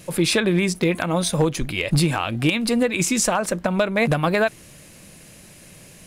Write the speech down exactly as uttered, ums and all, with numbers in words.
Official release date announce हो चुकी है। जी हाँ, गेम चेंजर इसी साल सितंबर में धमाकेदार